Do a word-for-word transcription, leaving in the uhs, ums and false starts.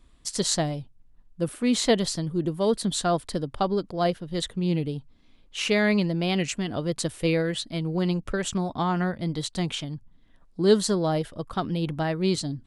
It's to say, the free citizen who devotes himself to the public life of his community, sharing in the management of its affairs and winning personal honor and distinction, lives a life accompanied by reason.